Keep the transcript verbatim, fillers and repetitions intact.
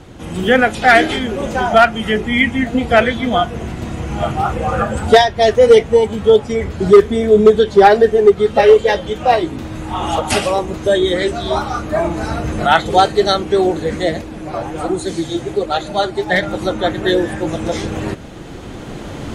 मुझे लगता है कि इस बार बीजेपी ही सीट निकालेगी वहाँ पे। क्या कैसे देखते हैं कि जो सीट बीजेपी उन्नीस सौ छियानवे से नहीं जीत पाई, क्या जीत पाएगी? सबसे बड़ा मुद्दा ये है कि हम राष्ट्रवाद के नाम पे वोट देते हैं शुरू से बीजेपी को। राष्ट्रवाद के तहत मतलब क्या कहते हैं उसको, मतलब